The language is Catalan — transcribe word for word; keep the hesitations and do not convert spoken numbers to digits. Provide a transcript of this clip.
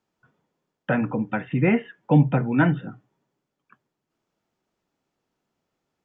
Tant com per civers com per bonança.